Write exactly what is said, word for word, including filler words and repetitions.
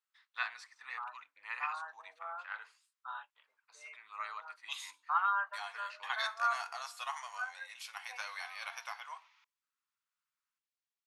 لأ ناس كتير هي بتقول إن هي ريحة ذكوري، فمش عارف حسيت إن رأي والدتي يعني شوية. حاجات أنا أنا الصراحة ما باميلش ناحيتها أوي، يعني هي ريحتها حلوة.